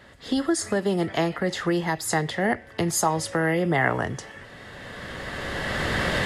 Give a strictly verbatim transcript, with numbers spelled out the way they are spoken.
He was living in Anchorage Rehab Center in Salisbury, Maryland.